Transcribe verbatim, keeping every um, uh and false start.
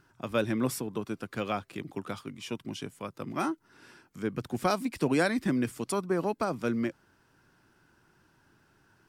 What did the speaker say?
אבל הן לא שורדות את הקרה, כי הן כל כך רגישות כמו שאפרת אמרה, ובתקופה הוויקטוריאנית הן נפוצות באירופה, אבל מאוד...